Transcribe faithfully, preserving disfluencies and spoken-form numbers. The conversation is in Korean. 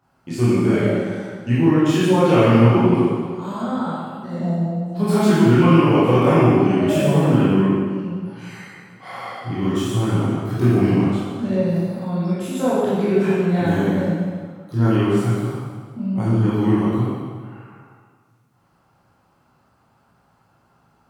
있었는데 이거를 취소하지 않으면 못 오더라고요. 아 네. 어. 서 사실 그 몇 만 유로가 왔다 갔다 하는 거거든요. 이거 네. 취소하느냐 이거를. 음. 이거를 취소하냐 마냐 그때 고민이 많죠. 네. 어 이걸 취소하고 독일을 가느냐. 네. 네. 그냥 여기서 살까? 아니면 음. 그냥 독일로 갈까?